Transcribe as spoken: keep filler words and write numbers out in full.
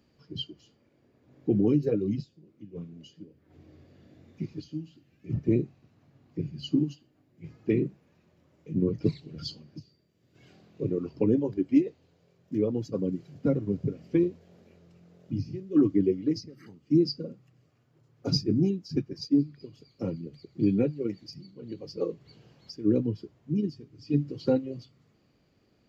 Jesús, como ella lo hizo y lo anunció. Que Jesús esté, que Jesús esté en nuestros corazones. Bueno, nos ponemos de pie y vamos a manifestar nuestra fe diciendo lo que la Iglesia confiesa hace mil setecientos años. En el año veinticinco, año pasado, celebramos mil setecientos años